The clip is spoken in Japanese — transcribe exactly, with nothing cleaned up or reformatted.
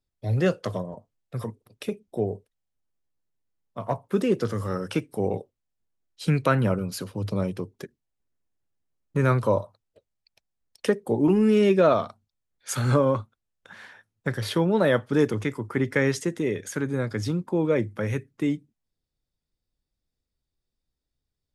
なんでやったかな。なんか結構、あアップデートとかが結構頻繁にあるんですよ、フォートナイトって。で、なんか結構運営が、その、なんかしょうもないアップデートを結構繰り返してて、それでなんか人口がいっぱい減っていっ